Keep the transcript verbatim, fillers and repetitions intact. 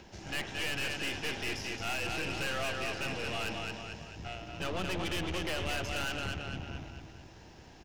Next gen F C fifties, uh, as soon as they were off the assembly line. Uh, now one thing we didn't look at last time,